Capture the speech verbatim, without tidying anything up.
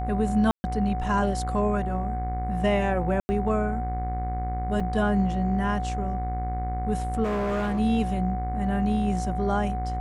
It was not any palace corridor, there where we were, but dungeon natural, with floor uneven and unease of light.